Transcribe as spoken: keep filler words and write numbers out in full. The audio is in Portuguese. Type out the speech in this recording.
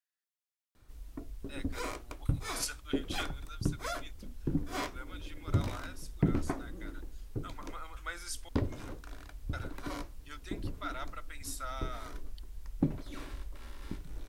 É, cara, o céu do Rio de Janeiro deve ser bonito. O problema de morar lá é a segurança, né, cara? Não, mas, mas esse ponto. Cara, eu tenho que parar pra pensar.